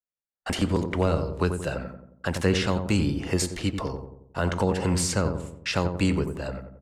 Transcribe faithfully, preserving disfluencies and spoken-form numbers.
And he will dwell with them, and they shall be his people, and God himself shall be with them,